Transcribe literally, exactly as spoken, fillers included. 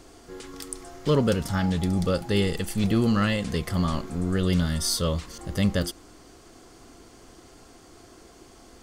A little bit of time to do, but they, if you do them right, they come out really nice. So I think that's